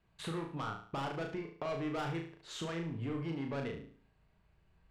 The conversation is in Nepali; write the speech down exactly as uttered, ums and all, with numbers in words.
श्लोकमा पार्वती अविवाहित स्वयं योगिनी बनिन्।